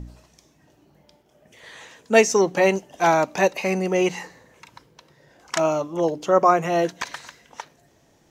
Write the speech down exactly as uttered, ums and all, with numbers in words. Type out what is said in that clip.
Nice little pen, uh, pet handy made. Uh, little turbine head.